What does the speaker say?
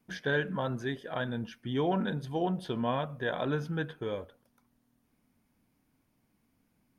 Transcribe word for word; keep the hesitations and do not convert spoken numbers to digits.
Stellt man sich einen Spion ins Wohnzimmer, der alles mithört.